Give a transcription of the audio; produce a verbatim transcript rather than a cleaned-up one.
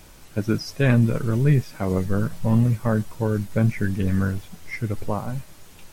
As it stands at release, however, only hardcore adventure gamers should apply.